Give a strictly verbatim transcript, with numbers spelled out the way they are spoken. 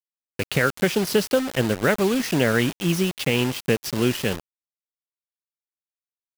the Care Cushion system, and the revolutionary Easy Change Fit solution.